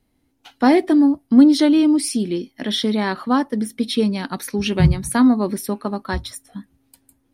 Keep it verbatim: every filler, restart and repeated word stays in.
Поэтому мы не жалеем усилий, расширяя охват обеспечения обслуживанием самого высокого качества.